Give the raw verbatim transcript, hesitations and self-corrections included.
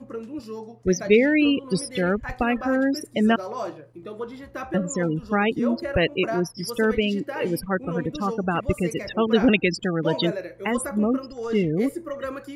was very disturbed by hers, and not necessarily frightened, but it was disturbing. It was hard for her to talk about because it totally went against her religion, as most do.